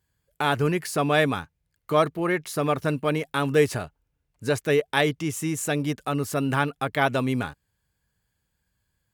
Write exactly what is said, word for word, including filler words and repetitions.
आधुनिक समयमा कर्पोरेट समर्थन पनि आउँदैछ, जस्तै आइटिसी सङ्गीत अनुसन्धान अकादमीमा।